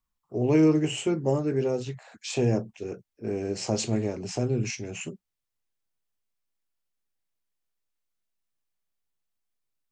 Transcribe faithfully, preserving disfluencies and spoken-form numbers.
Olay örgüsü bana da birazcık şey yaptı, e, saçma geldi. Sen ne düşünüyorsun?